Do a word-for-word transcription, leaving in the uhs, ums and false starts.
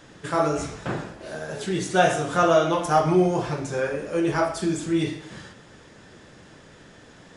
Challah's uh, three slices of challah, not to have more and to only have two, three